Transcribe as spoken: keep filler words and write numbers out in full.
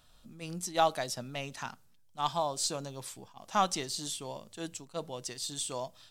名字要改成 Meta， 然后是有那个符号。他有解释说，就是祖克伯解释说，